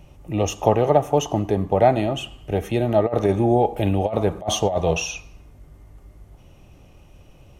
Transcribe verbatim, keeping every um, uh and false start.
Los coreógrafos contemporáneos prefieren hablar de dúo en lugar de paso a dos.